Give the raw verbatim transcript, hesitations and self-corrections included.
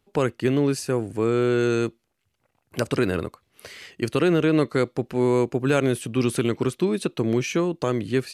перекинулися в на вторинний ринок. І вторинний ринок популярністю дуже сильно користується, тому що там є